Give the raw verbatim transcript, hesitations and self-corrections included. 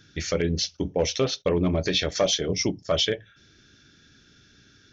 diferents propostes per a una mateixa fase o subfase